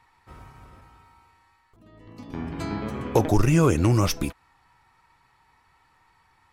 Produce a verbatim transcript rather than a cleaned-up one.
Ocurrió en un hospital.